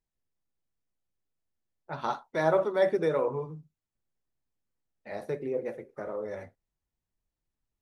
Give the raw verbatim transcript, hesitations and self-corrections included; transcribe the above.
हाँ, पैरों पे मैं क्यों दे रहा हूँ? ऐसे क्लियर कैसे करोगे?